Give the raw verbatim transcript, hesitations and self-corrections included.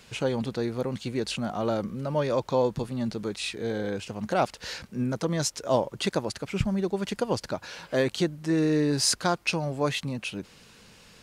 Ruszają tutaj warunki wietrzne, ale na moje oko powinien to być e, Stefan Kraft. Natomiast, o, ciekawostka, przyszła mi do głowy ciekawostka. E, kiedy skaczą właśnie, czy